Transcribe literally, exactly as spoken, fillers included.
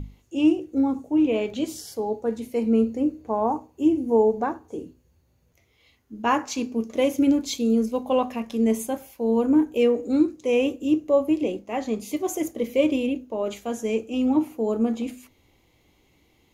e uma colher de sopa de fermento em pó e vou bater. Bati por três minutinhos, vou colocar aqui nessa forma, eu untei e polvilhei, tá, gente? Se vocês preferirem, pode fazer em uma forma de...